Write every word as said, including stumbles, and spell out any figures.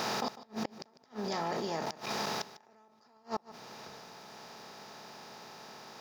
ต้องทำอย่างละเอียด